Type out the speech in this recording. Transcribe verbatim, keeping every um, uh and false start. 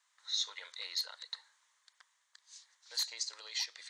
sodium azide. In this case, the relationship, if